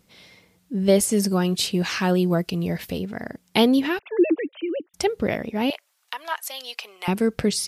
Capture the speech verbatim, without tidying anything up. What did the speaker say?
this is going to highly work in your favor. And you have to remember too, it's temporary, right? I'm not saying you can never pursue